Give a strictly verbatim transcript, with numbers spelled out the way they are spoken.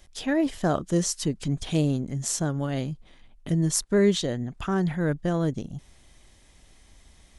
Carrie felt this to contain, in some way, an aspersion upon her ability.